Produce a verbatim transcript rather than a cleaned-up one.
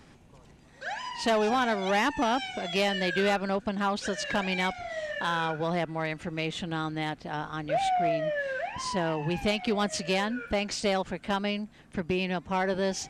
So we want to wrap up. Again, they do have an open house that's coming up. Uh, we'll have more information on that uh, on your screen. So we thank you once again. Thanks, Dale, for coming, for being a part of this.